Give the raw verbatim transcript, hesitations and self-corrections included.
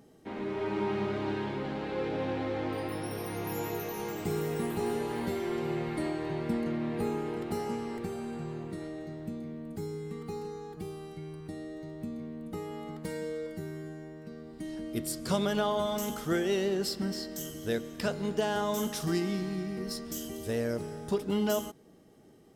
It's coming on Christmas, they're cutting down trees, they're putting up